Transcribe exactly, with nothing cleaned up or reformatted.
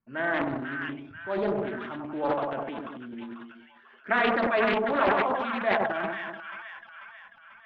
หน้านี้ก็ยังถูกทำตัวปกติดีใครจะไปรู้เราเขาคิดแบบนั้น